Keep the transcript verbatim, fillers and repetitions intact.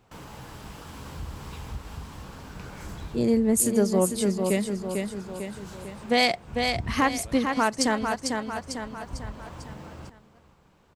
Yenilmesi de zor çünkü. Ve ve her bir parçam